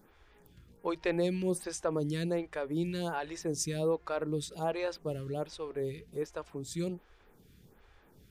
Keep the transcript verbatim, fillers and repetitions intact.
Hoy tenemos esta mañana en cabina al licenciado Carlos Arias para hablar sobre esta función.